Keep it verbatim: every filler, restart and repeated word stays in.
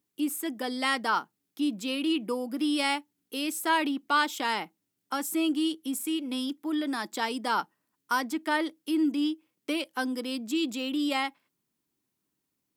इस गल्लै दा कि जेह्ड़ी डोगरी ऐ एह् साढ़ी भाशा ऐ असेंगी इसी नेईं भुल्लना चाहिदा अजकल हिंदी ते अंग्रेजी जेह्ड़ी ऐ